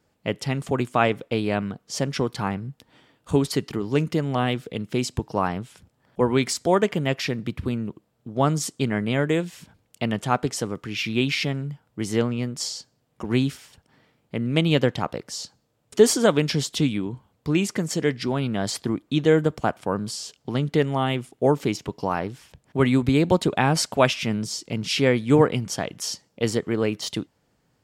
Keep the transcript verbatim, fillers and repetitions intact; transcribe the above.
at ten forty-five a.m. Central Time, hosted through LinkedIn Live and Facebook Live, where we explore the connection between one's inner narrative and the topics of appreciation, resilience, grief, and many other topics. If this is of interest to you, please consider joining us through either of the platforms, LinkedIn Live or Facebook Live, where you'll be able to ask questions and share your insights as it relates to